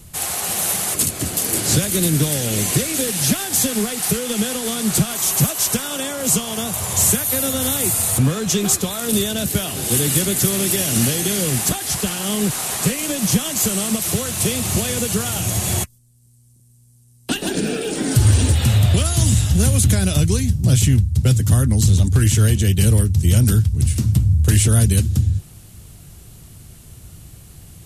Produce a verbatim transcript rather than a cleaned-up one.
Second and goal. David Johnson right through the middle, untouched. Touchdown, Arizona. Second of the night. Emerging star in the N F L. Do they give it to him again? They do. Touchdown, David Johnson on the fourteenth play of the drive. Well, that was kind of ugly, unless you bet the Cardinals, as I'm pretty sure A J did, or the under, which pretty sure I did.